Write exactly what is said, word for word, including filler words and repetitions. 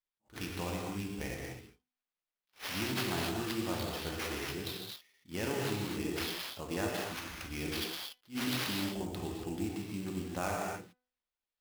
território do Império. Vimos mais duas invasões francesas e eram os ingleses, aliados dos portugueses, que exerciam um controle político e militar